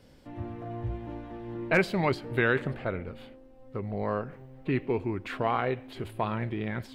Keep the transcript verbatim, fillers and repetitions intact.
Edison was very competitive. The more people who tried to find the answer